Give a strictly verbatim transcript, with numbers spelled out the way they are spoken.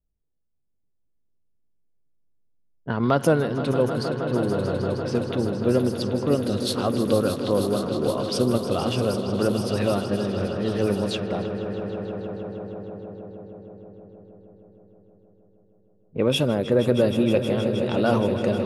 عامة انتوا لو كسبتوا لو كسبتوا بيراميدز بكرة انتوا هتصعدوا دوري أبطال، وأنا- وأقسم لك بالعشرة إن بيراميدز هيقع تاني غير الماتش بتاعنا. يا باشا أنا كده كده هجيلك يعني على القهوة مكان.